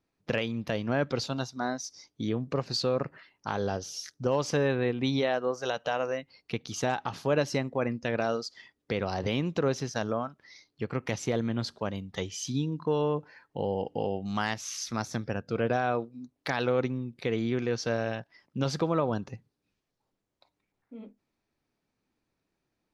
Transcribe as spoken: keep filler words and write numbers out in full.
treinta y nueve personas más y un profesor a las doce del día, dos de la tarde, que quizá afuera hacían cuarenta grados, pero adentro de ese salón yo creo que hacía al menos cuarenta y cinco o, o más, más temperatura. Era un calor increíble, o sea, no sé cómo lo aguanté. Mm.